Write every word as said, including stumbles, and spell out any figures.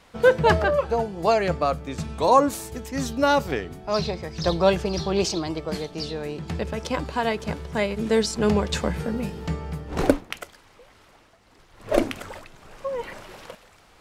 Don't worry about this golf. It is nothing. Όχι, όχι, όχι. Το golf είναι πολύ σημαντικό για τη ζωή. If I can't putt, I can't play. There's no more tour for me.